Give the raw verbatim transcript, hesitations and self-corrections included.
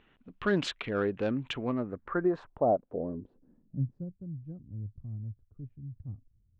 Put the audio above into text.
The prince carried them to one of the prettiest platforms, and set them gently upon its cushioned top.